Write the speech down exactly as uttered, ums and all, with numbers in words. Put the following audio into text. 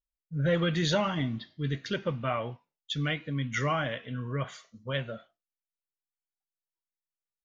They were designed with a clipper bow to make them drier in rough weather.